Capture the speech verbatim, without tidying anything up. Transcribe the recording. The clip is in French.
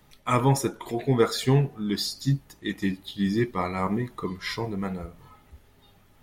Avant cette reconversion, le site était utilisé par l'armée comme champ de manœuvre.